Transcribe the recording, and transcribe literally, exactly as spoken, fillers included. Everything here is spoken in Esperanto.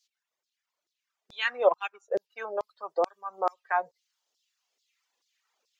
Jen jo havis en tiu nokto dormon maltrankvilan.